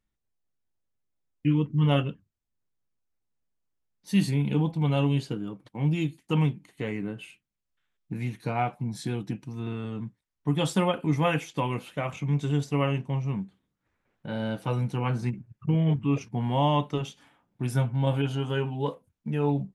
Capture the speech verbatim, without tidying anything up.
Eu vou-te mandar, sim, sim, eu vou-te mandar o Insta dele. Um dia que também que queiras vir cá conhecer o tipo de. Porque eles trabalham, os vários fotógrafos de carros muitas vezes trabalham em conjunto. Uh, fazem trabalhos em conjuntos, com motas. Por exemplo, uma vez eu dei o bola- eu